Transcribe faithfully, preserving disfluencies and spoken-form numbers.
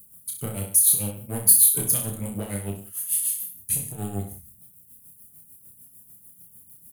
But uh, once it's out in the wild, people